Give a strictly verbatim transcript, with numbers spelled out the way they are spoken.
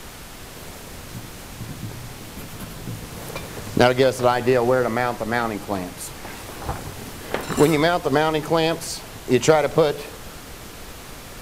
That'll give us an idea where to mount the mounting clamps. When you mount the mounting clamps, you try to put